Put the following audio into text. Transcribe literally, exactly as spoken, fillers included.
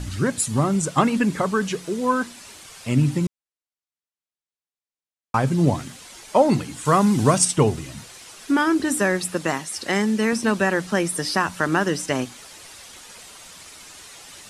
drips, runs, uneven coverage, or anything. Five and one. Only from Rust-Oleum. Mom deserves the best, and there's no better place to shop for Mother's Day